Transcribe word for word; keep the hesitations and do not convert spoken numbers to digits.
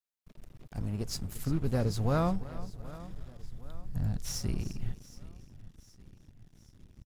I'm going to get some food with that as well. Let's see.